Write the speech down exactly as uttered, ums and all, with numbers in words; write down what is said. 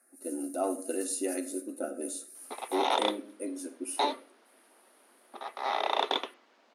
que en d'altres ja executades o en execució.